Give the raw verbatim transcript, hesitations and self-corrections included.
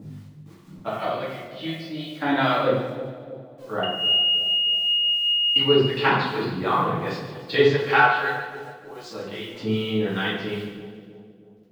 Uh, like a cutesy kind of like. Right. He was the cast was young, I guess. Jason Patric was like eighteen or nineteen.